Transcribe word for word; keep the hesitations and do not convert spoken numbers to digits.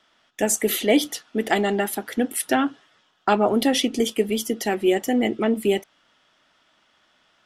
Das Geflecht miteinander verknüpfter, aber unterschiedlich gewichteter Werte nennt man Wert.